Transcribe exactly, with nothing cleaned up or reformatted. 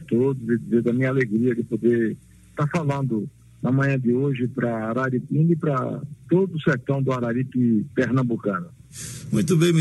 todos e dizer da minha alegria de poder estar falando na manhã de hoje para Araripina e para todo o sertão do Araripe pernambucano. Muito bem,